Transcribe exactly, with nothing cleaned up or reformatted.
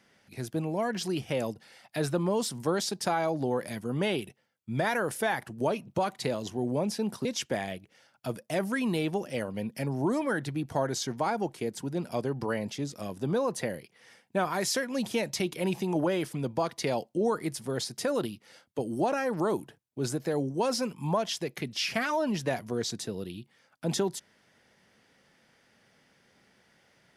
has been largely hailed as the most versatile lure ever made. Matter of fact, white bucktails were once in the kit bag of every naval airman and rumored to be part of survival kits within other branches of the military. Now, I certainly can't take anything away from the bucktail or its versatility, but what I wrote was that there wasn't much that could challenge that versatility until